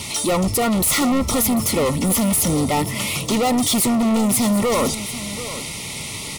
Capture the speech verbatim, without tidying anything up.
영 점 삼오 퍼센트로 인상했습니다. 이번 기준금리 인상으로